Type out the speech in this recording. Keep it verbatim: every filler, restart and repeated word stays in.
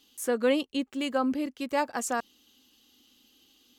सगळीं इतली गंभीर कित्याक आसा?